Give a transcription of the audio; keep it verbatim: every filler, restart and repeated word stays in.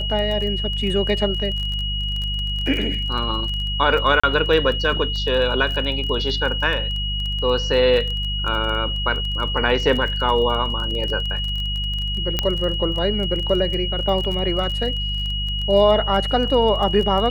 जाता है यार इन सब चीजों के चलते। हाँ, और और अगर कोई बच्चा कुछ अलग करने की कोशिश करता है तो उसे अ, पर, पढ़ाई से भटका हुआ मान लिया जाता है। बिल्कुल बिल्कुल भाई, मैं बिल्कुल एग्री करता हूँ तुम्हारी बात से। और आजकल तो अभिभावक